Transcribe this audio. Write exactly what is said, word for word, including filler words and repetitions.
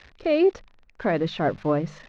"Kate!" cried a sharp voice.